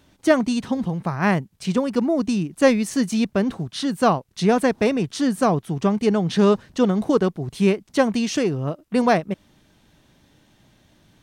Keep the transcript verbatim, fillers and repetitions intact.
降低通膨法案，其中一个目的在于刺激本土制造，只要在北美制造组装电动车，就能获得补贴，降低税额。另外，